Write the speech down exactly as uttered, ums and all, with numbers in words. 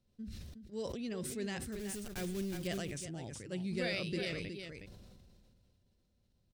Well, you know, for that purpose, I wouldn't get like a small crate. Like you get right, a big yeah, crate. Big crate.